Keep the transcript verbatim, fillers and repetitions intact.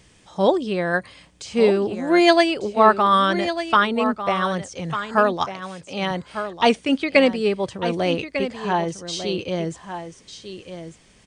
whole year to whole year really to work on really finding work balance, on in, finding her balance and in her life. And I think you're going to be able to relate because she is, she is